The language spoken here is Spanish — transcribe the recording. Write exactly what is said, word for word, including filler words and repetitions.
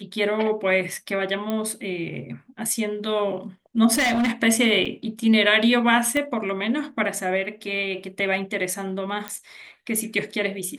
y quiero pues que vayamos eh, haciendo, no sé, una especie de itinerario base por lo menos para saber qué, qué te va interesando más, qué sitios quieres visitar.